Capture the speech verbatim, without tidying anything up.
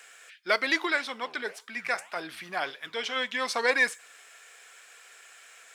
La película eso no te lo explica hasta el final. Entonces yo lo que quiero saber es...